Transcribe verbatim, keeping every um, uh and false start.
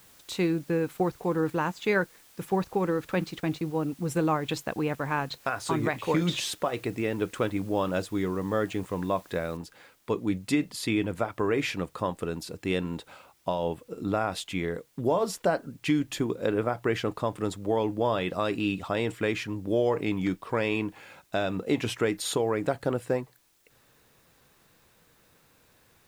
to the fourth quarter of last year, the fourth quarter of twenty twenty-one was the largest that we ever had ah, so on record. Huge spike at the end of twenty-one as we were emerging from lockdowns, but we did see an evaporation of confidence at the end of last year. Was that due to an evaporation of confidence worldwide, that is high inflation, war in Ukraine, um, interest rates soaring, that kind of thing?